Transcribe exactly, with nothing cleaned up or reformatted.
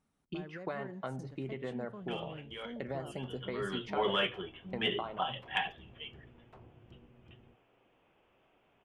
Each went undefeated in their pool, advancing to face each other more likely committed by a passing favorite.